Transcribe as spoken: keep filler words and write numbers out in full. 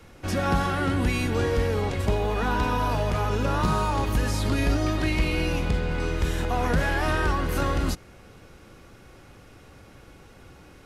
Done, we will pour out our love. This will be our anthems.